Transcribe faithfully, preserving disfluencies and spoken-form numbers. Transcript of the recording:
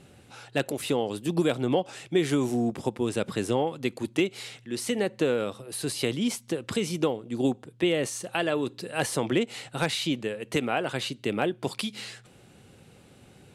la confiance du gouvernement. Mais je vous propose à présent d'écouter le sénateur socialiste, président du groupe P S à la Haute Assemblée, Rachid Temal. Rachid Temal, pour qui